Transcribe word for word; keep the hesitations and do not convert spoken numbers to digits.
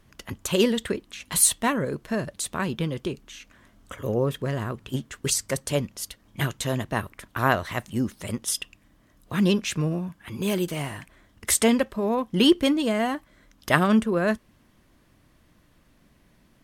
and tail a-twitch, a sparrow pert spied in a ditch. Claws well out, each whisker tensed. Now turn about, I'll have you fenced. One inch more, and nearly there. Extend a paw, leap in the air, down to earth,